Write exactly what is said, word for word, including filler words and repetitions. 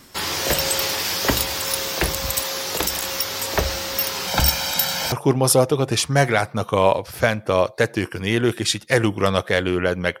parkour mozdulatokat, és meglátnak a, fent a tetőkön élők, és így elugranak előled, meg